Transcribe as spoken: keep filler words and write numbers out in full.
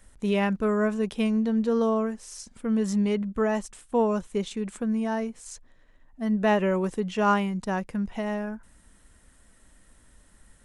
The Emperor of the Kingdom Dolorous, from his mid-breast forth issued from the ice, and better with a giant I compare.